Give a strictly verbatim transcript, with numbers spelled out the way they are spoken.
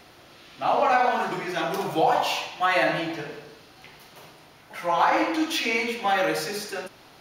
Now what I want to do is I'm going to watch my ammeter, try to change my resistance